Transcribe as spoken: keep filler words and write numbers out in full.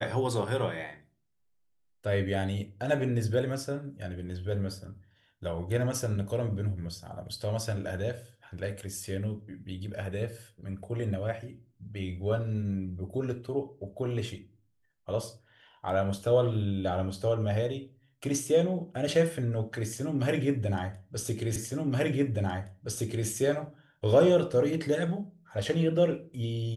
هو ظاهرة يعني. طيب يعني انا بالنسبه لي مثلا، يعني بالنسبه لي مثلا لو جينا مثلا نقارن بينهم مثلا على مستوى مثلا الاهداف، هنلاقي كريستيانو بي- بيجيب اهداف من كل النواحي بيجوان بكل الطرق وكل شيء. خلاص. على مستوى ال- على مستوى المهاري، كريستيانو انا شايف انه كريستيانو مهاري جدا عادي، بس كريستيانو مهاري جدا عادي بس كريستيانو غير طريقه لعبه علشان يقدر